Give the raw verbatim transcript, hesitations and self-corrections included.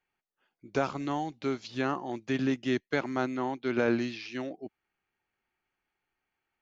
Darnand devient en délégué permanent de la Légion au